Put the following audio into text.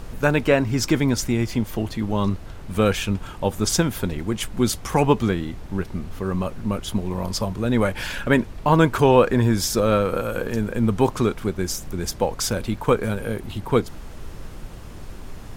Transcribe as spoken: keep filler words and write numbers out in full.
Then again, he's giving us the eighteen forty-one version of the symphony, which was probably written for a much, much smaller ensemble anyway. I mean, Harnoncourt, in his uh, in, in the booklet with this with this box set, he quote uh, he quotes